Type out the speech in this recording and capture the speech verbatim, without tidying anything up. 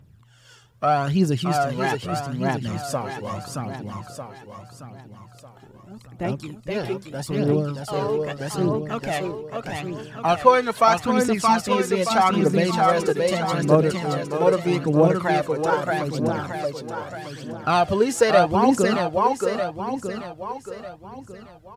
Uh, he's a Houston uh, rapper. He's a Houston uh, rapper. Named Southwalk. Southwalk. Southwalk. Southwalk. Thank you. Thank you. That's what it was. That's what it was. That's what it was. Okay. Okay. According to Fox twenty-six, Houston is in charge of the major arrest of detention, motor vehicle, watercraft, or watercraft. Uh, police say that Wonka.